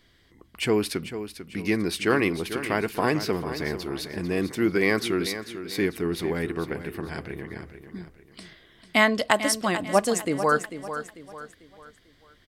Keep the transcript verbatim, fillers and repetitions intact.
chose to chose to begin this journey was to try to find some of those answers, and then through the answers, see if there was a way to prevent it from happening again. And at this point, what does the work